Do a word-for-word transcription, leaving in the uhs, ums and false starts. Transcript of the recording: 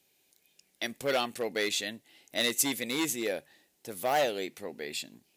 and put on probation, and it's even easier to violate probation.